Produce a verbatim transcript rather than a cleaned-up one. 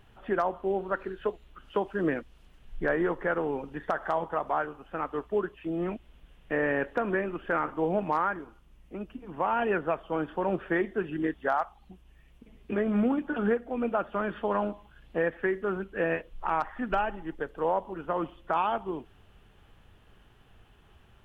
tirar o povo daquele so- sofrimento. E aí eu quero destacar o trabalho do senador Portinho, é, também do senador Romário, em que várias ações foram feitas de imediato, e muitas recomendações foram é, feitas é, à cidade de Petrópolis, ao Estado,